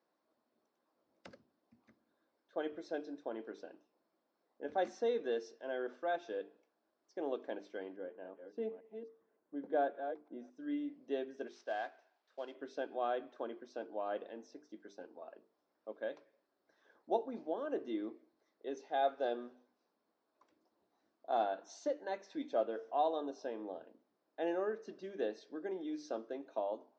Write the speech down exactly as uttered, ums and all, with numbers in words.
twenty percent and twenty percent. And if I save this and I refresh it, it's going to look kind of strange right now. See, we've got uh, these three divs that are stacked, twenty percent wide, twenty percent wide, and sixty percent wide. Okay? What we want to do is have them uh, sit next to each other all on the same line. And in order to do this, we're going to use something called